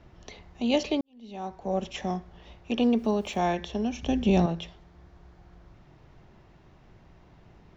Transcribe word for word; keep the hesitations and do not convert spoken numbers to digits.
а если нельзя корчу или не получается ну что делать